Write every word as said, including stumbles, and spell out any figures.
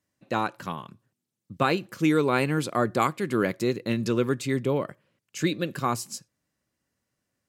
dot com. Bite Clear Aligners are doctor-directed and delivered to your door. Treatment costs